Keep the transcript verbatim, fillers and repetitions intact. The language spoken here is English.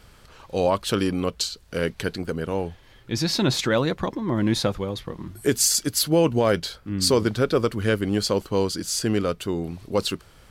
or actually not uh, getting them at all. Is this an Australia problem or a New South Wales problem? It's it's worldwide. Mm. So the data that we have in New South Wales is similar to what's... Re-